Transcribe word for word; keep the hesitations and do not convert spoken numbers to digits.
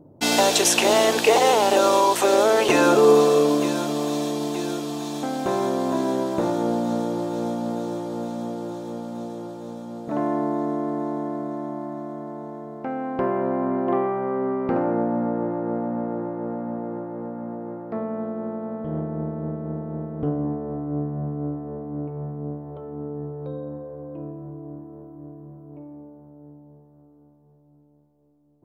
I just can't get over you.